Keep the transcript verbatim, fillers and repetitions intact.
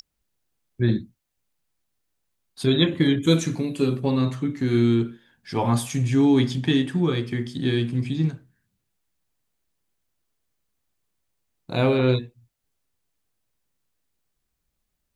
Mais ça veut dire que toi, tu comptes prendre un truc, euh, genre un studio équipé et tout, avec, euh, qui- avec une cuisine? Ah ouais, ouais.